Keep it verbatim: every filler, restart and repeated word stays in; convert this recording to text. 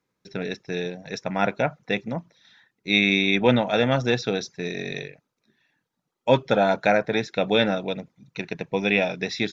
este, este- esta marca, Tecno. Y bueno, además de eso, este, otra característica buena, bueno, que, que te podría decir